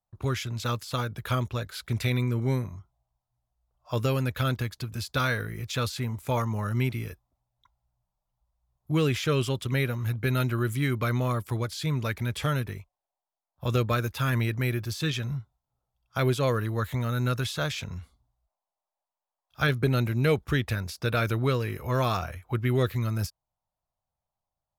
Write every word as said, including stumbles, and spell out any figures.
portions outside the complex containing the womb, although in the context of this diary it shall seem far more immediate. Willie Show's ultimatum had been under review by Marv for what seemed like an eternity, although by the time he had made a decision, I was already working on another session. I have been under no pretense that either Willie or I would be working on this